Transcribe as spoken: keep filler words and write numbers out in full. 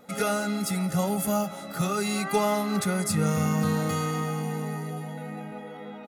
干净头发可以光着脚。